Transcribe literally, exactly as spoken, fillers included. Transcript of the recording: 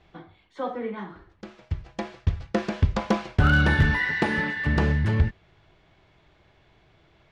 twelve thirty now.